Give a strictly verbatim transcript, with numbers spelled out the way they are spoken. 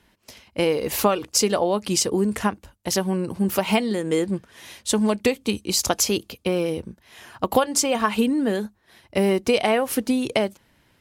øh, folk til at overgive sig uden kamp. Altså hun, hun forhandlede med dem, så hun var dygtig strateg. Øh, og grunden til, at jeg har hende med, øh, det er jo fordi, at